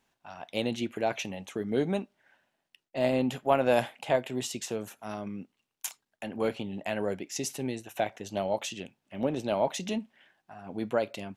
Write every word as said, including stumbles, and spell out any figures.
uh, energy production and through movement. And one of the characteristics of um, and working in an anaerobic system is the fact there's no oxygen. And when there's no oxygen, uh, we break down